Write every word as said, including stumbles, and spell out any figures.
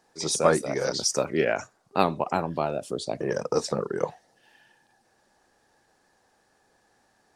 to spite you guys. Kind of stuff. Yeah, I don't. I don't buy that for a second. Yeah, that's not real.